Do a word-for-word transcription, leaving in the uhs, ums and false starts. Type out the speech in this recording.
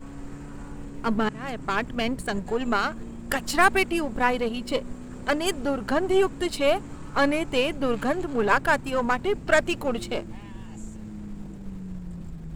અમારા એપાર્ટમેન્ટ સંકુલમાં કચરાપેટી ઉભરાઈ રહી છે અને દુર્ગંધયુક્ત છે અને તે દુર્ગંધ મુલાકાતીઓ માટે પ્રતિકૂળ છે.